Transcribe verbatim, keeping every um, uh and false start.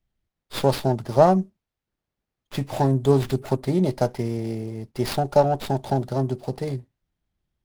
soixante grammes. Tu prends une dose de protéines et t'as tes, tes cent quarante cent trente grammes de protéines.